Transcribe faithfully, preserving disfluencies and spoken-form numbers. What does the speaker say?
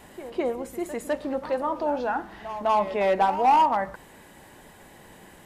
aussi, c'est ça qui nous présente aux gens. Donc, euh, d'avoir un